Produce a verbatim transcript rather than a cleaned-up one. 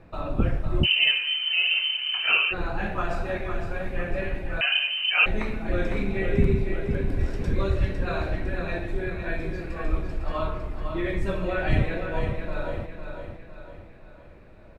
but you, uh, and partially I can say that uh, I think working daily is perfect because it uh, it will help you in writing some problems or giving some more ideas about uh,